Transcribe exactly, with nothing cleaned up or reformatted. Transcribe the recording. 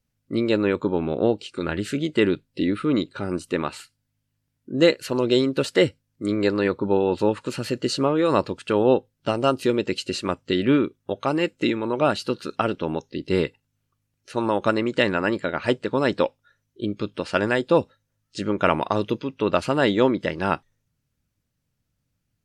人間の欲望も大きくなりすぎてるっていう風に感じてます。で、その原因として人間の欲望を増幅させてしまうような特徴をだんだん強めてきてしまっているお金っていうものが一つあると思っていて、そんなお金みたいな何かが入ってこないと、インプットされないと自分からもアウトプットを出さないよみたいな、